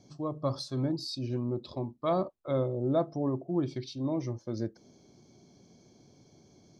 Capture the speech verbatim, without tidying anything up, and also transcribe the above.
fois par semaine si je ne me trompe pas. Heu, là pour le coup effectivement j'en faisais